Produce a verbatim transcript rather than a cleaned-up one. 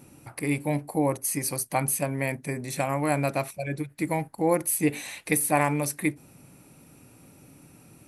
che i concorsi sostanzialmente, diciamo, voi andate a fare tutti i concorsi che saranno scritti